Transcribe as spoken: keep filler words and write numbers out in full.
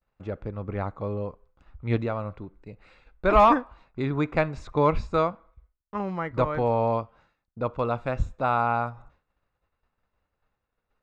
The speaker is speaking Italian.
appena ubriaco mi odiavano tutti. Però il weekend scorso, oh my God. dopo dopo la festa